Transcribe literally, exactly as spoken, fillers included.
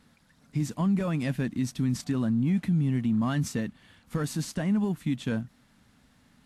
His ongoing effort is to instill a new community mindset for a sustainable future